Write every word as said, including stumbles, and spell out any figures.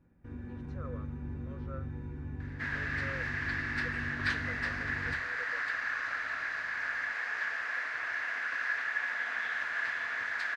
Nie chciałam. Może...